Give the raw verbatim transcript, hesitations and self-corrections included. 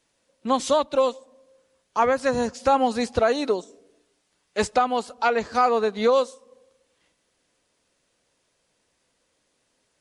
Nosotros a veces estamos distraídos, estamos alejados de Dios.